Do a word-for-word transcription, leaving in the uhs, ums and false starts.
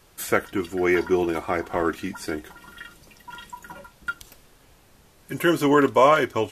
effective way of building a high-powered heatsink. In terms of where to buy Pelcher